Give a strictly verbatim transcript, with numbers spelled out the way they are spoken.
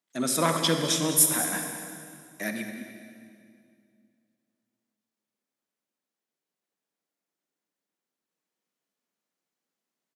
أنا الصراحة كنت شايف برشلونة تستحقها، يعني